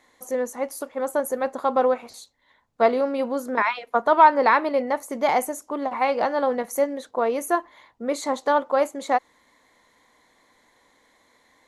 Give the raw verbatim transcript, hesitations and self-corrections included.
بس صحيت الصبح مثلا سمعت خبر وحش، فاليوم يبوظ معايا. فطبعا العامل النفسي ده اساس كل حاجة. انا لو نفسيا مش كويسة مش هشتغل كويس، مش